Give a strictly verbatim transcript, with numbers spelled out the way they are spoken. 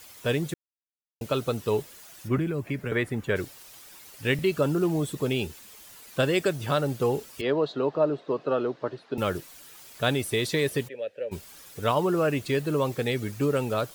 ధరించి సంకల్పంతో గుడిలోకి ప్రవేశించారు. రెడ్డి కన్నులు మూసుకొని తదేక ధ్యానంతో ఏవో శ్లోకాలు స్తోత్రాలు పఠిస్తున్నాడు. కాని శేషయ్య శెట్టి మాత్రం రాముల వారి చేతుల వంకనే విడ్డూరంగా